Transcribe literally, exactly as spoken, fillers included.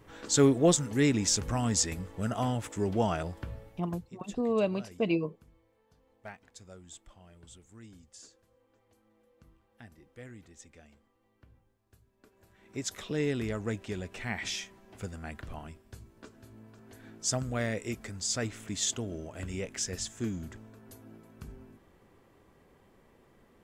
So it wasn't really surprising when after a while é muito, muito, é muito superior. Back to those piles of reeds, and it buried it again. It's clearly a regular cache for the magpie, somewhere it can safely store any excess food.